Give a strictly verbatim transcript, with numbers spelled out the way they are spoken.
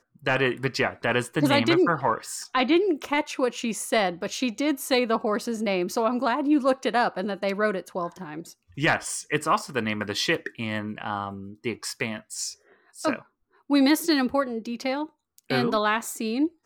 That is, but yeah, that is the name of her horse. I didn't catch what she said, but she did say the horse's name. So I'm glad you looked it up and that they wrote it twelve times. Yes, it's also the name of the ship in um, The Expanse. So oh, we missed an important detail in Ooh. the last scene.